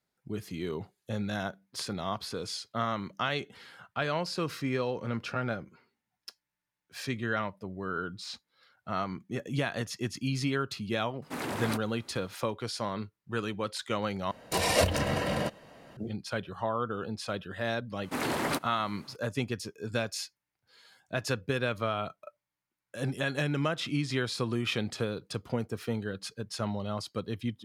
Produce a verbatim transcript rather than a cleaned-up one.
with you in that synopsis. Um, I I also feel, and I'm trying to figure out the words. Um, yeah, yeah, it's it's easier to yell than really to focus on really what's going on inside your heart or inside your head. Like, um, I think it's that's that's a bit of a and, and, and a much easier solution to to point the finger at, at someone else. But if you